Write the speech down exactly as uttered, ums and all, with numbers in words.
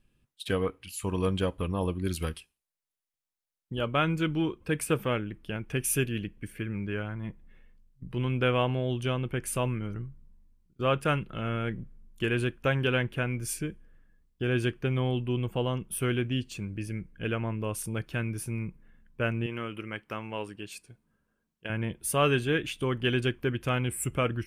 Ceva- soruların cevaplarını alabiliriz belki. Ya bence bu tek seferlik yani tek serilik bir filmdi yani. Bunun devamı olacağını pek sanmıyorum. Zaten e, gelecekten gelen kendisi gelecekte ne olduğunu falan söylediği için bizim eleman da aslında kendisinin benliğini öldürmekten vazgeçti. Yani sadece işte o gelecekte bir tane süper güç